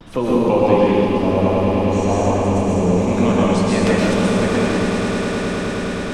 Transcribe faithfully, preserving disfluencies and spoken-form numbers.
Full body.